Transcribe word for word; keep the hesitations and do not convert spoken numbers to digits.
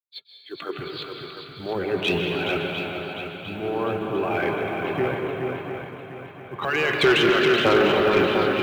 Your purpose, more energy, more live. A cardiac surgeon.